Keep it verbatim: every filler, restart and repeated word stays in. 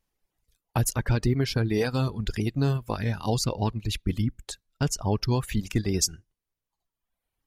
Als akademischer Lehrer und Redner war er außerordentlich beliebt, als Autor viel gelesen.